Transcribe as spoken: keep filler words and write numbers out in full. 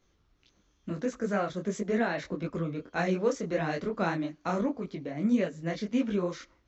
Ну, ты сказала, что ты собираешь кубик Рубик, а его собирают руками, а рук у тебя нет, значит, и врешь.